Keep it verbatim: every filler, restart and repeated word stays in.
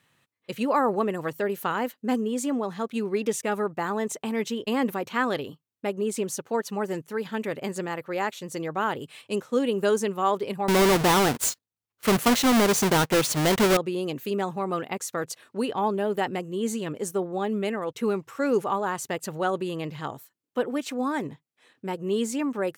If you are a woman over thirty-five, magnesium will help you rediscover balance, energy, and vitality. Magnesium supports more than three hundred enzymatic reactions in your body, including those involved in hormonal balance. From functional medicine doctors to mental well-being and female hormone experts, we all know that magnesium is the one mineral to improve all aspects of well-being and health. But which one? Magnesium Breakthrough